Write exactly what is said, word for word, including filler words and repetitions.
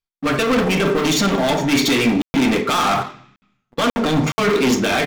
whatever be the position of the steering wheel in a car, one comfort is that